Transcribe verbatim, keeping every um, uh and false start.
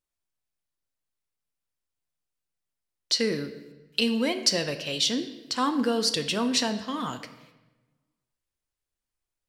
two. In winter vacation, Tom goes to Zhongshan Park.